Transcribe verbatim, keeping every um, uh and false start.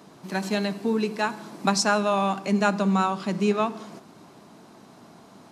Administraciones públicas basados en datos más objetivos